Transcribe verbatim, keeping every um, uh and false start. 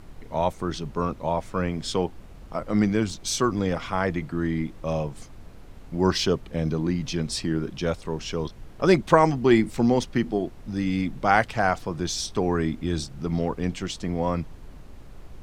offers a burnt offering. So, I mean, there's certainly a high degree of worship and allegiance here that Jethro shows. I think probably for most people, the back half of this story is the more interesting one.